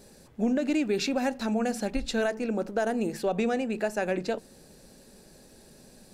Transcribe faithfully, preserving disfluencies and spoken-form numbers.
गुंडगिरी वेशीबाहेर थांबवण्यासाठी शहरातील मतदारांनी स्वाभिमानी विकास आघाडीच्या